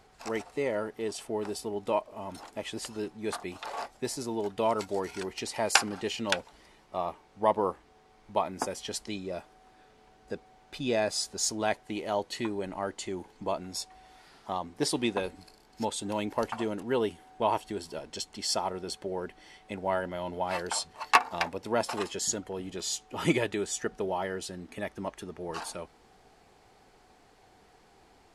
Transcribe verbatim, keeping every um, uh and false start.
right there is for this little, do um, actually this is the U S B. This is a little daughter board here, which just has some additional uh, rubber buttons. That's just the, uh, the P S, the select, the L two, and R two buttons. Um, this will be the most annoying part to do, and really what I'll have to do is uh, just desolder this board and wire my own wires. Uh, but the rest of it is just simple. You just, all you gotta do is strip the wires and connect them up to the board. So.